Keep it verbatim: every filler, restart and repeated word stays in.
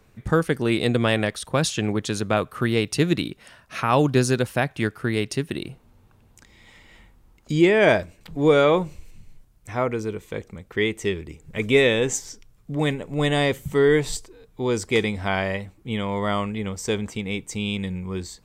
perfectly into my next question, which is about creativity. How does it affect your creativity? Yeah, well, how does it affect my creativity? I guess when when I first was getting high, you know, around, you know, seventeen, eighteen, and was